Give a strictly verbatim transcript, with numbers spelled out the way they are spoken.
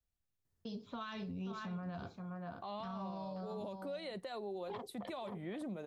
抓鱼什么的什么的。哦，我哥也带过我去钓鱼什么的。